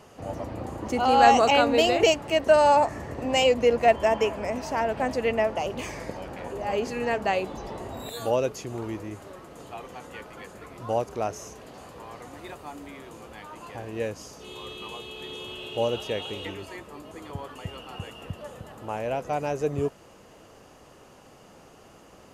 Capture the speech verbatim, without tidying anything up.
जितनी बार मौका मिले। एंडिंग देख के तो नहीं दिल करता देखने, Shahrukh Khan shouldn't have died. Yeah, he shouldn't have died. बहुत अच्छी मूवी थी, शाहरुख खान की एक्टिंग कैसी लगी? बहुत क्लास, और मीरा खान भी उन्होंने एक्टिंग किया है। यस, और नवाजुद्दीन बहुत अच्छी एक्टिंग की। Myra Khan as a new